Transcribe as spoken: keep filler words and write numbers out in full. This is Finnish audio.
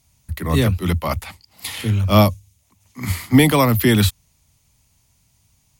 ylipäätään. Kyllä. Uh, minkälainen fiilis